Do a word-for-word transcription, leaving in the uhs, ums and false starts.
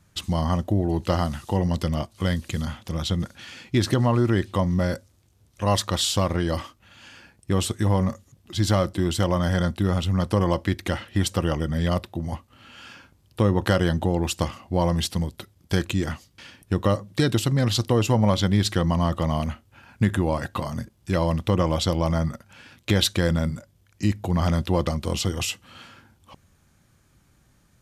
Maahan kuuluu tähän kolmantena lenkkinä tällaisen iskelmälyriikkamme raskas sarja, johon sisältyy sellainen heidän työhön sellainen todella pitkä historiallinen jatkumo. Toivo Kärjän koulusta valmistunut tekijä, joka tietyssä mielessä toi suomalaisen iskelmän aikanaan nykyaikaan ja on todella sellainen keskeinen ikkuna hänen tuotantonsa, jos